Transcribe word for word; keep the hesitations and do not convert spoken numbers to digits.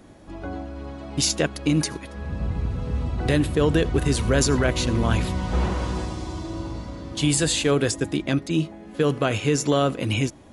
He stepped into it, then filled it with his resurrection life. Jesus showed us that the empty, filled by his love and his